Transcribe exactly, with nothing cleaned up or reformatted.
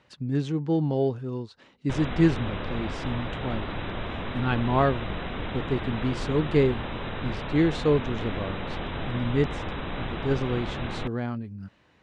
its miserable molehills is a dismal place in the twilight, and I marvel that they can be so gay, these dear soldiers of ours, in the midst of the desolation surrounding them.